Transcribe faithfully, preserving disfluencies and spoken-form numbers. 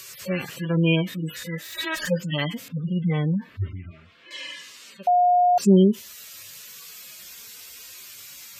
do mnie pewne. Dobrý den. Dobrý den.